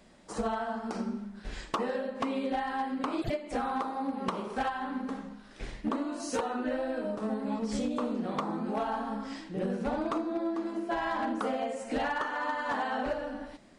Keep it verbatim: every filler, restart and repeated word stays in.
Toi, depuis la nuit des temps, les femmes, nous sommes le continent noir, levons-nous femmes esclaves.